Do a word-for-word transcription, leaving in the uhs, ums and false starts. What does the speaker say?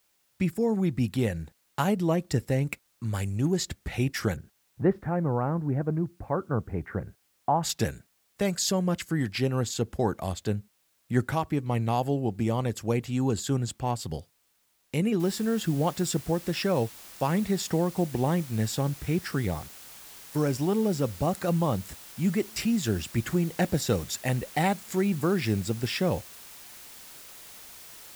Before we begin, I'd like to thank my newest patron. This time around, we have a new partner patron, Austin. Thanks so much for your generous support, Austin. Your copy of my novel will be on its way to you as soon as possible. Any listeners who want to support the show, find Historical Blindness on Patreon. For as little as a buck a month, you get teasers between episodes and ad-free versions of the show.